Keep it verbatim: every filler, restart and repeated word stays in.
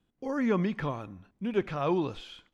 Oriomikon, Nudicaulis.